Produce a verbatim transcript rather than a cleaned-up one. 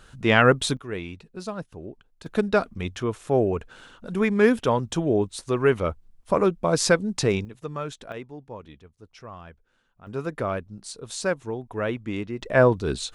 The Arabs agreed, as I thought, to conduct me to a ford, and we moved on towards the river, followed by seventeen of the most able-bodied of the tribe, under the guidance of several grey-bearded elders,